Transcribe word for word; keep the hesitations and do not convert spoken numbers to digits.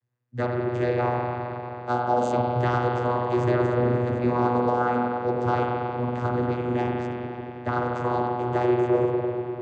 W J R. Uh, also, Donald Trump is there for you if you are on the line. Hold tight. We're coming to you next. Donald Trump indicted for